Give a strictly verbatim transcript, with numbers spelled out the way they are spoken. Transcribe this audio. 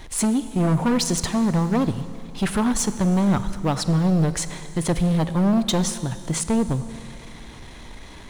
See, your horse is tired already. He froths at the mouth, whilst mine looks as if he had only just left the stable.